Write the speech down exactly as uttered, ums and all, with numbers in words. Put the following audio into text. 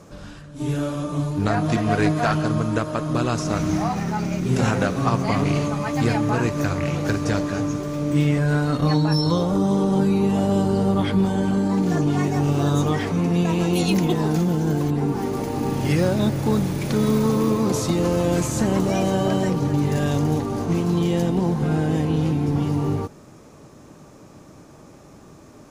Nanti mereka akan mendapat balasan terhadap apa yang mereka kerjakan. Ya Allah, Ya Rahman, Ya Rahim, Ya Malik, Ya Quddus, Ya Salam, Ya Mu'min, Ya Muhaimin.